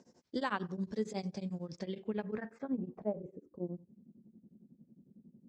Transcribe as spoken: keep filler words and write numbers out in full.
L'album presenta inoltre le collaborazioni di Travis Scott.